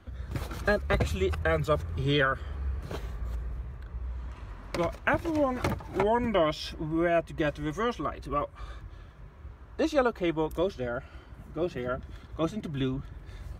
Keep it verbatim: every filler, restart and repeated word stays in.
and actually ends up here. Well, everyone wonders where to get the reverse light. Well, this yellow cable goes there, goes here, goes into blue,